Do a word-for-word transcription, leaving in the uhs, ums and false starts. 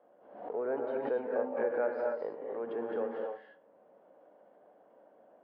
orange chicken, paprikas and Rogan Josh.